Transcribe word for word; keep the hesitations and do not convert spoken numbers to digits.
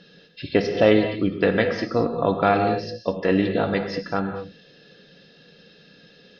He has played with the Mexico Aguiles of the Liga Mexicana.